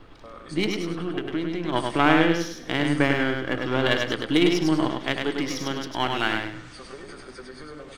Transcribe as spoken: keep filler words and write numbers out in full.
These include the printing of flyers and banners as well as the placement of advertisements online.